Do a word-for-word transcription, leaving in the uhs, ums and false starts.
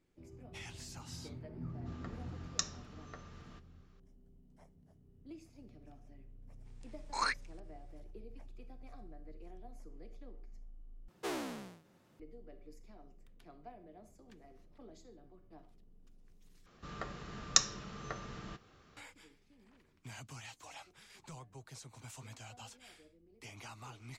Hälsas. Lyssningkamrater. I detta kalla väder är det viktigt att ni använder era ransoner klokt. Det är dubbel plus kallt kan värmeransoner hålla kylan borta. Nu har jag börjat på den. Dagboken som kommer få mig dödad. Det är en gammal nyckel.